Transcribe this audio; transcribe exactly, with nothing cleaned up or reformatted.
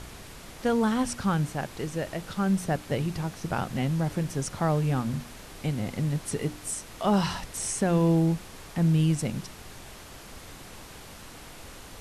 The last concept is a, a concept that he talks about and references Carl Jung in it, and it's it's oh, it's so amazing.